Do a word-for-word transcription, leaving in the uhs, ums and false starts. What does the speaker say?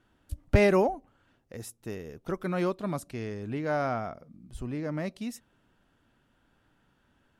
Pero este creo que no hay otra más que liga su Liga M X.